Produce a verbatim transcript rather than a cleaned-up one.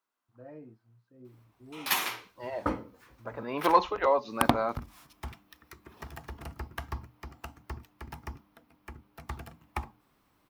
dez, não sei, oito. É, tá que nem Velozes e Furiosos, né? Tá...